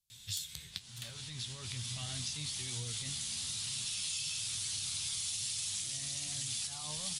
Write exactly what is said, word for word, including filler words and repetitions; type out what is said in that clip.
Everything's working fine, seems to be working. And the power.